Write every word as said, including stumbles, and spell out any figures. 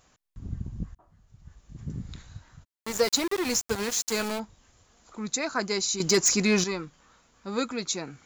Ты зачем перелистываешь тему? Включай ходячий детский режим. Выключен.